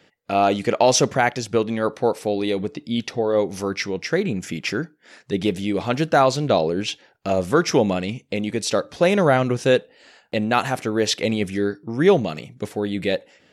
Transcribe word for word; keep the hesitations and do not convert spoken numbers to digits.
Uh, you could also practice building your portfolio with the eToro virtual trading feature. They give you one hundred thousand dollars of virtual money, and you could start playing around with it and not have to risk any of your real money before you get